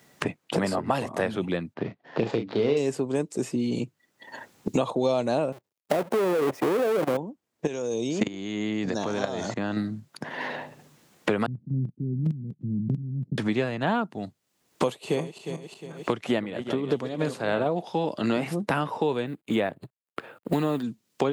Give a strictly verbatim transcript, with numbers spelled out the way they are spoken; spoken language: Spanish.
Menos mal está de suplente. Que se quede de suplente si no ha jugado nada. Antes de la lesión, ¿no? Pero de ahí. Sí, después nada. De la lesión. Pero más. No serviría de nada, pues. ¿Por qué? Porque ya, mira, tú te ponías a pensar, Araujo no es tan joven y ya. Uno puede